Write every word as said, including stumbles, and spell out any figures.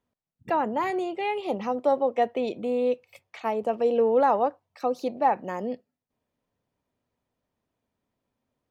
ก่อนหน้านี้ก็ยังเห็นทำตัวปกติดี ค ใครจะไปรู้ล่ะว่าเขาคิดแบบนั้น